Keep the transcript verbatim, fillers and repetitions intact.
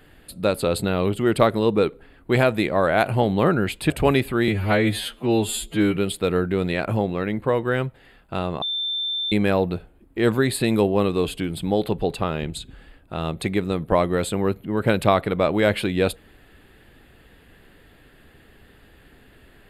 That's us now. As we were talking a little bit, we have the our at-home learners, too. twenty-three high school students that are doing the at-home learning program. Um, I emailed every single one of those students multiple times um, to give them progress, and we're we're kind of talking about. We actually yes.